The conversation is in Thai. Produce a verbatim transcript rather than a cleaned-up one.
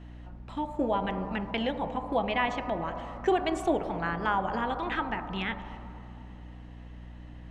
พ่อครัวมันมันเป็นเรื่องของพ่อครัวไม่ได้ใช่ป่าววะคือมันเป็นสูตรของร้านเราอะร้านเราต้องทำแบบเนี้ย